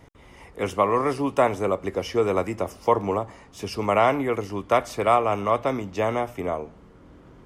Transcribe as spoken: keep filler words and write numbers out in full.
Els valors resultants de l'aplicació de la dita fórmula se sumaran i el resultat serà la nota mitjana final.